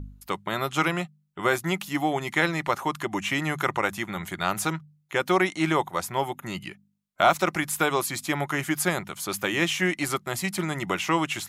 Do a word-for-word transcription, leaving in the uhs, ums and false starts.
С топ-менеджерами возник его уникальный подход к обучению корпоративным финансам, который и лег в основу книги. Автор представил систему коэффициентов, состоящую из относительно небольшого числа